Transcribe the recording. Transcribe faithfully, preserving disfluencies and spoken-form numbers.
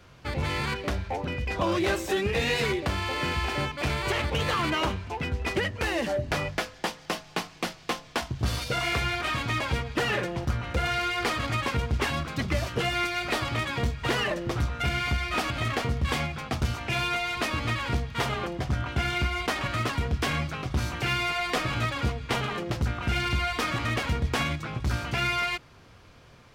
Oh, yes, indeed. Take me down now. Hit me. Hit it. Get together. Hit it.